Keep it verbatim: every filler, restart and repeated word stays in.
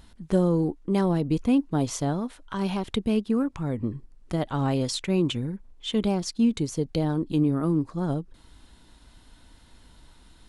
Though now I bethink myself, I have to beg your pardon, that I, a stranger, should ask you to sit down in your own club.